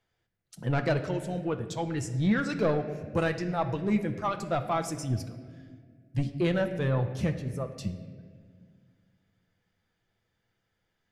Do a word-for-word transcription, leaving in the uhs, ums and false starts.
And I got a close homeboy that told me this years ago, but I did not believe him probably about five, six years ago. The N F L catches up to you.